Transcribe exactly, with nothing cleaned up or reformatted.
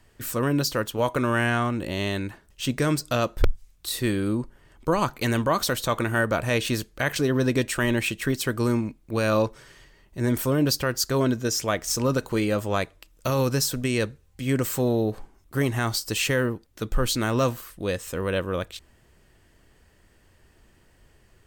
Florinda starts walking around, and she comes up to Brock, and then Brock starts talking to her about, hey, she's actually a really good trainer. She treats her gloom well. And then Florinda starts going to this, like, soliloquy of, like, oh, this would be a beautiful greenhouse to share the person I love with, or whatever. Like,